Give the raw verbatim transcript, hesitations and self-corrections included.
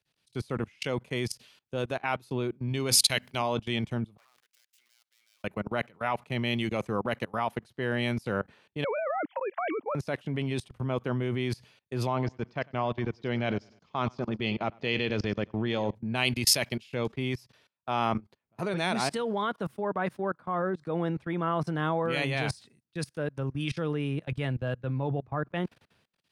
to sort of showcase the the absolute newest technology in terms of like when Wreck-It Ralph came in, you go through a Wreck-It Ralph experience, or you know, one section being used to promote their movies, as long as the technology that's doing that is constantly being updated as a like real ninety second showpiece. Um, other than that, you I still want the four by four cars going three miles an hour. Yeah, and yeah. Just just the the leisurely, again, the the mobile park bench.